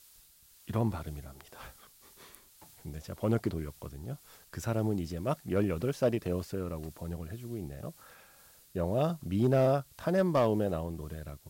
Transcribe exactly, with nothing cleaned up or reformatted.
이런 발음이랍니다. 근데 제가 번역기 돌렸거든요. 그 사람은 이제 막 열여덟 살이 되었어요 라고 번역을 해주고 있네요. 영화 미나 타넨바움에 나온 노래라고